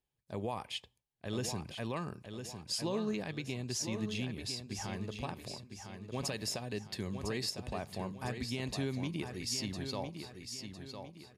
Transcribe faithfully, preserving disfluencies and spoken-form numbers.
I watched. I listened, I learned, I listened. Slowly, I began to see the genius behind the platform. Once I decided to embrace the platform, I began to immediately see results.